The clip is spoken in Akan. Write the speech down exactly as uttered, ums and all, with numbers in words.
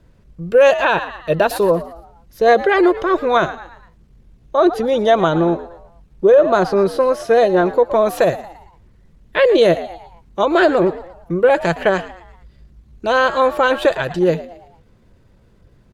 Bre a ɛda so sɛ bre no pa ho a ɔntumi nyɛ ma no wei ma sonson sɛ Nyankopɔn sɛ ɛneɛ ɔma no mbrɛ kakra na ɔmfa nhwɛ adeɛ.